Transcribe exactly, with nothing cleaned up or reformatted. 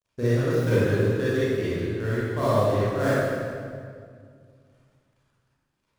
They understood it as dedicated to her equality of right.